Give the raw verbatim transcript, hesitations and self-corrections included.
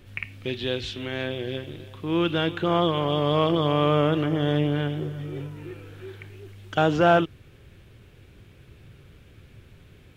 به جسم کودکان غزل